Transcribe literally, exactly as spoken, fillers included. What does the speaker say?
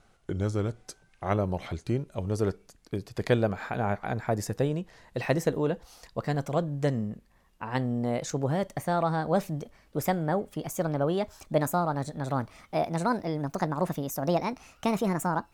نزلت على مرحلتين أو نزلت تتكلم عن حادثتين. الحادثة الأولى وكانت ردا عن شبهات أثارها وفد يسموا في السيرة النبوية بنصارى نجران. نجران المنطقة المعروفة في السعودية الآن كان فيها نصارى